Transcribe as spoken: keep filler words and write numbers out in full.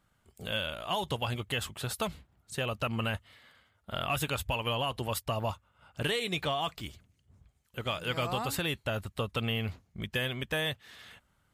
ää, autovahinkokeskuksesta. Siellä on tämmöinen ää, asiakaspalvelu laatuvastaava Reinika Aki, joka, joka tuota, selittää, että tuota, niin, miten, miten